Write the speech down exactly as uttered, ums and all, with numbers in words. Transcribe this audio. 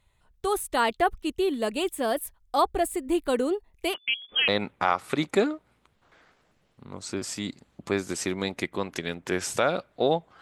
तो स्टार्टअप किती लगेचच अप्रसिद्धीकडून ते En África, no sé si puedes decirme en qué continente está o